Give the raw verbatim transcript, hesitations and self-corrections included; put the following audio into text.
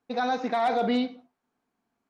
निकालना सिखाया कभी?